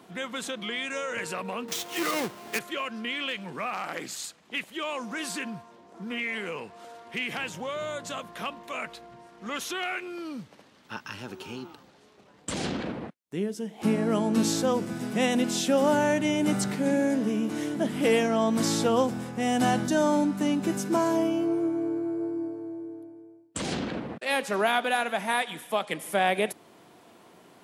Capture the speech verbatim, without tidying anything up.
magnificent leader is amongst you. If you're kneeling, rise. If you're risen, kneel. He has words of comfort. Listen! I, I have a cape. There's a hair on the soap, and it's short and it's curly. A hair on the soap, and I don't think it's mine. That's a rabbit out of a hat, you fucking faggot.